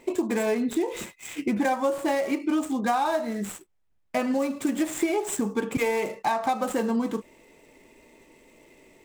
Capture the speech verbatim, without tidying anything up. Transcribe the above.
muito grande e para você ir para os lugares é muito difícil, porque acaba sendo muito